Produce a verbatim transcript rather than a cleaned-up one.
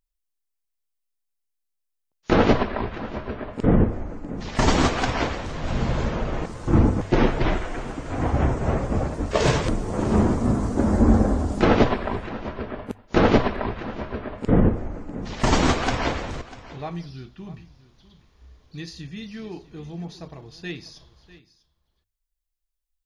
Olá, amigos do YouTube. Nesse vídeo eu vou mostrar para vocês